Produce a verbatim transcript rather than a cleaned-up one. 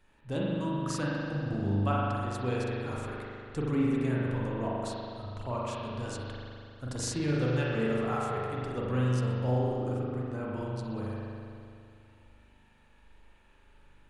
Then Mung sent Umbul back to his wasting Afric, to breathe again upon the rocks and parch the desert, and to sear the memory of Afric into the brains of all who ever bring their bones away.